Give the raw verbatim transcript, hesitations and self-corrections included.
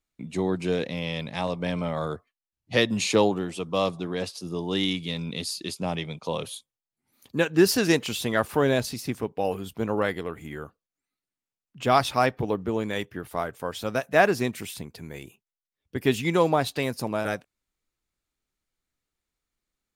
Georgia and Alabama are head and shoulders above the rest of the league, and it's it's not even close. Now, this is interesting. Our friend S E C Football, who's been a regular here, Josh Heupel or Billy Napier fired first. Now, that, that is interesting to me because you know my stance on that. I,